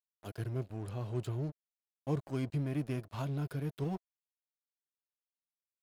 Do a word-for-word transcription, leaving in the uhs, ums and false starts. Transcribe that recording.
اگر میں بوڑھا ہو جاؤں اور کوئی بھی میری دیکھ بھال نہ کرے تو؟